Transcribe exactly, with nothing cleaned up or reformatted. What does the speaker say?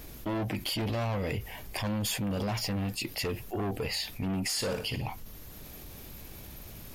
Orbiculare comes from the Latin adjective "orbis", meaning circular.